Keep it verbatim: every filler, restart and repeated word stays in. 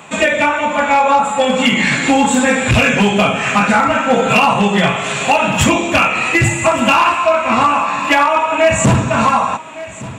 के कानों तक आवाज पहुंची तो उसने खड़े होकर अचानक वो खड़ा हो गया और झुककर इस अंदाज पर कहा कि आपने सब कहा।